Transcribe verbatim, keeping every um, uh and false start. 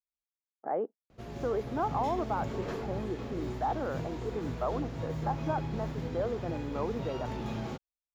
right? So it's not all about just paying your team better and giving bonuses. That's not necessarily going to motivate them.